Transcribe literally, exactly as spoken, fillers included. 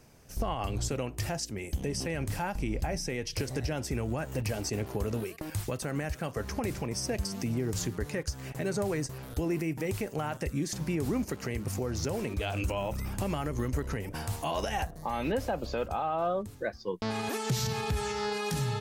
thong, so don't test me. They say I'm cocky. I say it's just the John Cena what? The John Cena quote of the week. What's our match count for twenty twenty-six, the year of super kicks? And as always, we'll leave a vacant lot that used to be a room for cream before zoning got involved. Amount of room for cream. All that on this episode of Wrestle.